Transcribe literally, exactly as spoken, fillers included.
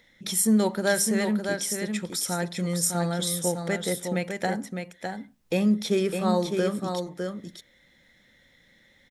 İkisini de o kadar İkisini severim o kadar ki ikisi de çok sakin çok insanlar, sakin sohbet insanlar, etmekten sohbet etmekten en keyif en aldığım keyif aldığım iki